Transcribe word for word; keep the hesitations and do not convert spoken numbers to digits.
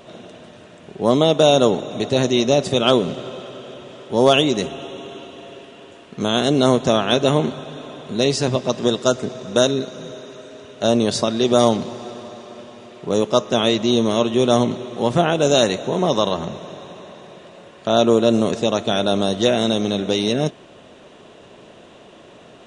وما بالوا بتهديدات فرعون ووعيده، مع أنه توعدهم ليس فقط بالقتل بل أن يصلبهم ويقطع أيديهم وأرجلهم، وفعل ذلك وما ضرهم. قالوا لن نؤثرك على ما جاءنا من البينات